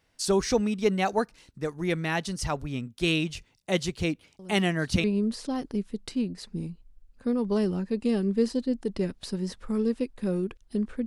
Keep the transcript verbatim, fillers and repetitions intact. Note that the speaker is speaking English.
social media network that reimagines how we engage, educate, and entertain. Stream slightly fatigues me. Colonel Blaylock again visited the depths of his prolific code and